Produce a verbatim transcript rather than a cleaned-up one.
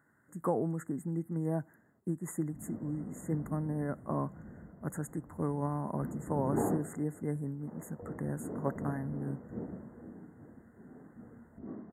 De går måske sådan lidt mere ikke selektivt ud i centrene og, og tager stikprøver, og de får også flere og flere henvendelser på deres hotline med